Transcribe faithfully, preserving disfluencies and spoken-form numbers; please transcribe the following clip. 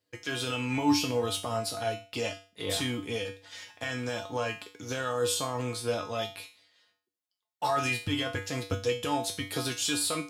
like there's an emotional response I get yeah. to it, and that like there are songs that like are these big epic things, but they don't, because it's just some